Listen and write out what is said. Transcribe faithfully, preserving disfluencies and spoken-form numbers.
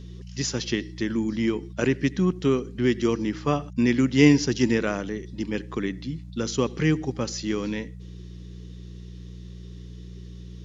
Di Sacette luglio ha ripetuto due giorni fa nell'udienza generale di mercoledì la sua preoccupazione